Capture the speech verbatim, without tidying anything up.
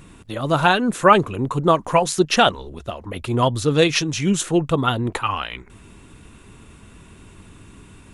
the other hand, Franklin could not cross the channel without making observations useful to mankind.